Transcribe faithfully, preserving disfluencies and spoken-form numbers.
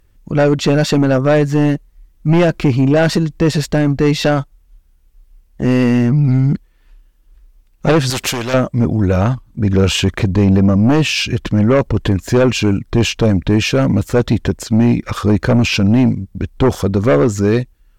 אולי עוד שאלה שמלווה את זה, מי הקהילה של תשע שתיים תשע? א', זאת שאלה מעולה, בגלל שכדי לממש את מלוא הפוטנציאל של תשע שתיים תשע, מצאתי את עצמי אחרי כמה שנים בתוך הדבר הזה,